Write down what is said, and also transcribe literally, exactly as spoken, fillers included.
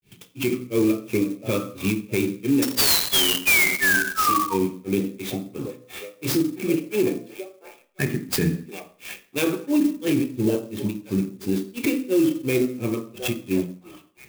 strategic overlapping of U K gymnast implementation fund. It's a privilege agreement. Thank you, Tim. Now, before we dive into what this means for the business, you get those men have a particular